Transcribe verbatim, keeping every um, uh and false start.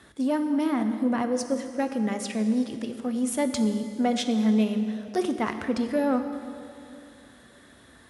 The young man whom I was with recognized her immediately, for he said to me, mentioning her name, "Look at that pretty girl."